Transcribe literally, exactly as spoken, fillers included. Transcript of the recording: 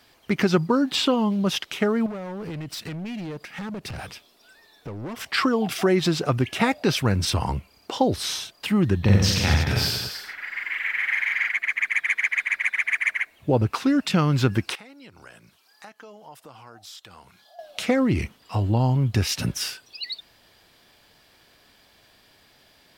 because a bird's song must carry well in its immediate habitat. The rough-trilled phrases of the cactus wren song pulse through the dense cactus, while the clear tones of the canyon wren echo off the hard stone, carrying a long distance.